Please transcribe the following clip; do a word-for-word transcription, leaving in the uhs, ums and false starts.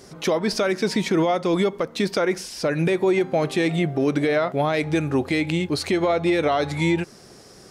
चौबीस तारीख से इसकी शुरुआत होगी और पच्चीस तारीख संडे को ये पहुंचेगी बोध गया, वहाँ एक दिन रुकेगी। उसके बाद ये राजगीर,